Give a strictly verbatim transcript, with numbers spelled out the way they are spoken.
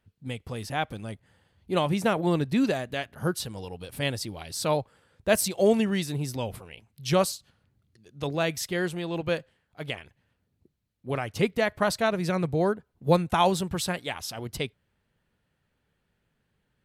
make plays happen. Like, you know, if he's not willing to do that, that hurts him a little bit fantasy-wise. So that's the only reason he's low for me. Just the leg scares me a little bit. Again, would I take Dak Prescott if he's on the board? one thousand percent yes, I would take